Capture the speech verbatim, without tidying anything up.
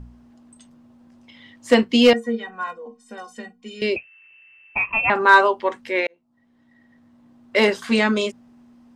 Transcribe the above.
sentí ese llamado, o sea, sentí llamado porque eh, fui a mí